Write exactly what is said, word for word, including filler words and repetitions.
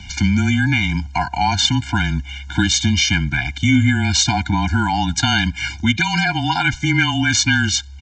familiar name, our awesome friend, Kristen Schimbeck. You hear us talk about her all the time. We don't have a lot of female listeners